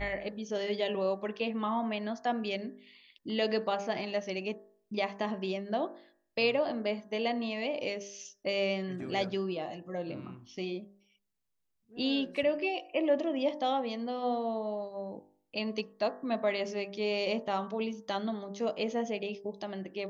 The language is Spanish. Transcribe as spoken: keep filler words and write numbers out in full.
episodio ya luego, porque es más o menos también lo que pasa en la serie que ya estás viendo, pero en vez de la nieve es eh, la Lluvia. lluvia el problema, Mm. sí. Y Eh, creo sí. que el otro día estaba viendo en TikTok, me parece que estaban publicitando mucho esa serie y justamente que